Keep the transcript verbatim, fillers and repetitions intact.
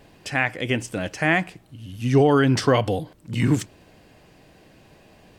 attack against an attack, you're in trouble. You've